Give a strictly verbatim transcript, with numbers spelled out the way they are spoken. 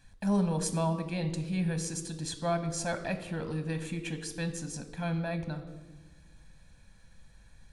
Eleanor smiled again to hear her sister describing so accurately their future expenses at Combe Magna.